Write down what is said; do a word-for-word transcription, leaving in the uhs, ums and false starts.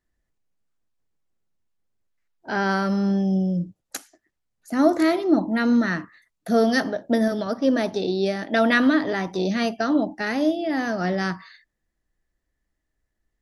um, sáu tháng đến một năm mà thường á, b- bình thường mỗi khi mà chị à, đầu năm á là chị hay có một cái à, gọi là